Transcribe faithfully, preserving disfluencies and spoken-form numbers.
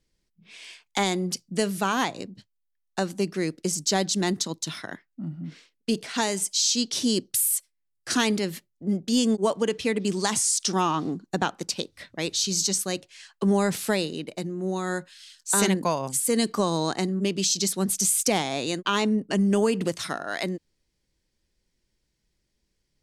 And the vibe of the group is judgmental to her mm-hmm. because she keeps kind of being what would appear to be less strong about the take, right? She's just like more afraid and more um, cynical, cynical, and maybe she just wants to stay. And I'm annoyed with her. And